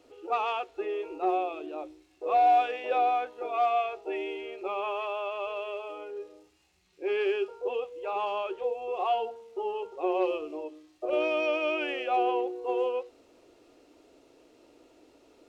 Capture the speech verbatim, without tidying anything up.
schwarziная, твоя schwarziная. Иисус, ja, ju auch so soll noch, äh, auch so.